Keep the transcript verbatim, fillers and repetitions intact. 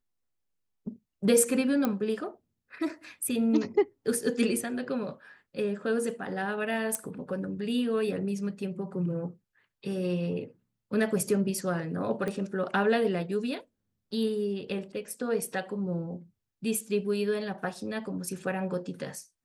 Describe un ombligo sin us utilizando como, eh, juegos de palabras, como con ombligo y al mismo tiempo como, eh, una cuestión visual, ¿no? O, por ejemplo, habla de la lluvia y el texto está como distribuido en la página como si fueran gotitas.